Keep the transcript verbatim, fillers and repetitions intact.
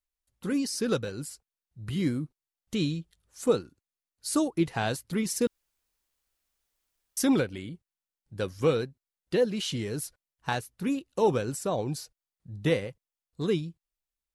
Three syllables, beautiful. So it has three syllables. Similarly, the word delicious has three vowel sounds, de, li,